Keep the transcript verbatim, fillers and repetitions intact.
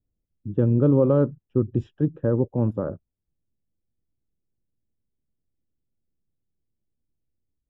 जंगल वाला जो डिस्ट्रिक्ट है वो कौन सा है?